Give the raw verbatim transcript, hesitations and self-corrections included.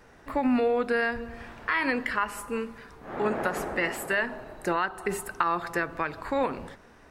Kommode, einen Kasten und das Beste, dort ist auch der Balkon.